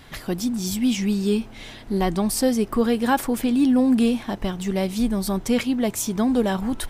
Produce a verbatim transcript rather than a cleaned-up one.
Mercredi dix-huit juillet, la danseuse et chorégraphe Ophélie Longuet a perdu la vie dans un terrible accident de la route